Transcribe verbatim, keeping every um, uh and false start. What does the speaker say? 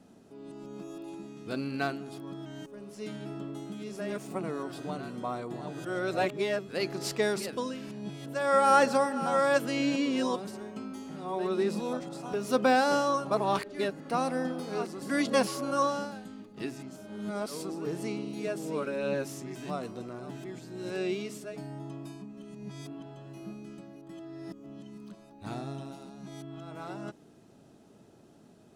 The nuns were frenzied, their funerals one by one. Wonder they get, they could scarce believe their eyes are worthy. Looks over these lords, Isabel, but I get daughter is a dreaminess in the light. Is he so is he? Yes, what is he? Lied the now. Here's the he say.